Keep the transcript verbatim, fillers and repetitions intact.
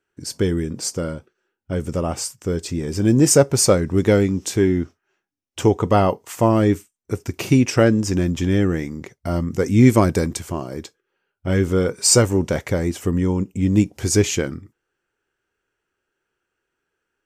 experienced uh, over the last thirty years. And in this episode, we're going to talk about five of the key trends in engineering um, that you've identified over several decades from your unique position.